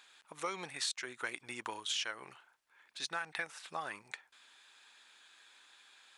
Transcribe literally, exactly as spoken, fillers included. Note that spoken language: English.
Of Roman history great Nebor's shown, 'tis nine-tenths flying.